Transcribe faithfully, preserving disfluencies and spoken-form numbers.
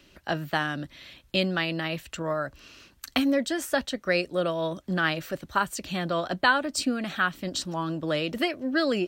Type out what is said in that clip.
of them in my knife drawer. And they're just such a great little knife with a plastic handle, about a two and a half inch long blade that really